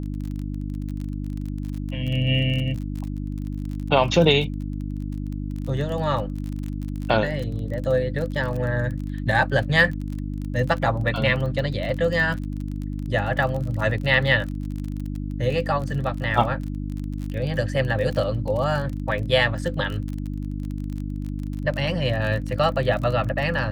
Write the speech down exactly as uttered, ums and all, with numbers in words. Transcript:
Ừm, thôi ông trước đi. Tôi trước đúng không? Ừ. Thế thì để tôi trước cho ông, à, đỡ áp lực nhá. Để bắt đầu bằng Việt Ừ. Nam luôn cho nó dễ trước nhá. Giờ ở trong thần thoại Việt Nam nha, thì cái con sinh vật nào Ờ, á kiểu như được xem là biểu tượng của hoàng gia và sức mạnh? Đáp án thì à, sẽ có, bây giờ bao gồm đáp án là